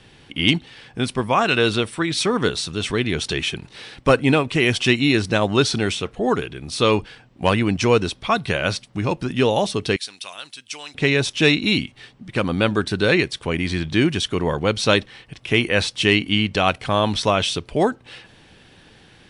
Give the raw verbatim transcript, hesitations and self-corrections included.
and it's provided as a free service of this radio station. But, you know, K S J E is now listener-supported, and so while you enjoy this podcast, we hope that you'll also take some time to join K S J E. Become a member today. It's quite easy to do. Just go to our website at ksje.com slash support.